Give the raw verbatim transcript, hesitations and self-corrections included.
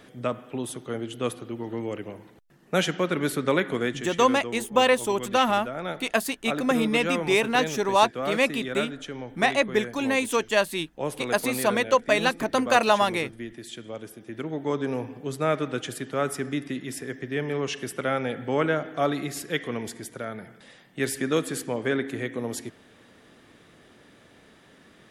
DAB plus, o kojem već dosta dugo govorimo. ਜਦੋਂ ਮੈਂ ਇਸ ਬਾਰੇ ਸੋਚਦਾ ਹਾਂ ਕਿ ਅਸੀਂ ਇੱਕ ਮਹੀਨੇ ਦੀ ਦੇਰ ਨਾਲ ਸ਼ੁਰੂਆਤ ਕਿਵੇਂ ਕੀਤੀ, ਮੈਂ ਇਹ ਬਿਲਕੁਲ ਨਹੀਂ ਸੋਚਿਆ ਸੀ ਕਿ ਅਸੀਂ ਸਮੇਂ ਤੋਂ ਪਹਿਲਾਂ ਖਤਮ ਕਰ ਲਵਾਂਗੇ।